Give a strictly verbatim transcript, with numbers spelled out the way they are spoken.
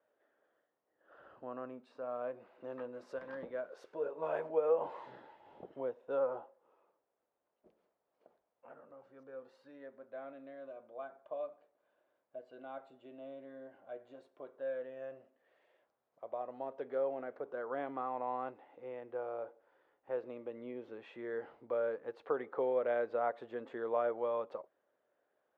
one on each side, and in the center you got a split live well with uh I don't know if you'll be able to see it, but down in there, that black puck, that's an oxygenator. I just put that in about a month ago when I put that ram mount on, and uh, hasn't even been used this year, but it's pretty cool. It adds oxygen to your live well. It's